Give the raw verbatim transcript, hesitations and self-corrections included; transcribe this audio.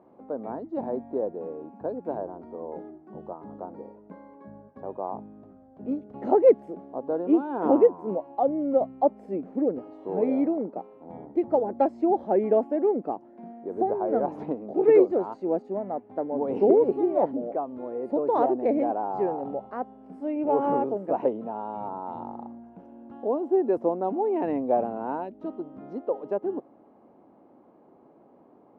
やっぱり毎日入ってやでいっかげつ入らんとおかんあかんでちゃうか。いっかげつ当たり前やん。いっかげつもあんな熱い風呂に入るんか、うん、てか私を入らせるんか。いや別に入らせへんけどな。これ以上シワシワなったらもうどうすんの。もう外歩けへんっちゅうねん。もう暑いわー。うるさいな。温泉ってそんなもんやねんからな。ちょっとじっとお茶でも